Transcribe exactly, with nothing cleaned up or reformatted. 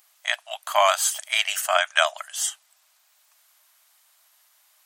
It will cost eighty-five dollars.